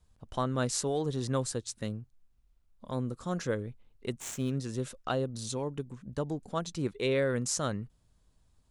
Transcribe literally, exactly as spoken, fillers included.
Upon my soul, it is no such thing. On the contrary, it seems as if I absorbed a double quantity of air and sun.